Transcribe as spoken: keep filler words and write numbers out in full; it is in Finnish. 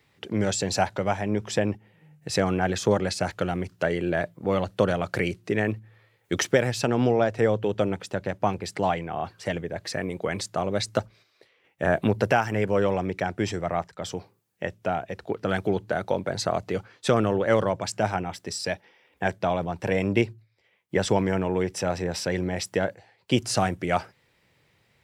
Myös sen sähkövähennyksen, se on näille suorille sähkölämmittäjille, voi olla todella kriittinen. Yksi perhe sanoi mulle, että he joutuu todennäköisesti hakemaan pankista lainaa selvitäkseen niin kuin ensi talvesta. Eh, mutta tämähän ei voi olla mikään pysyvä ratkaisu, että, että tällainen kuluttajakompensaatio. Se on ollut Euroopassa tähän asti, se näyttää olevan trendi. Ja Suomi on ollut itse asiassa ilmeisesti kitsaimpia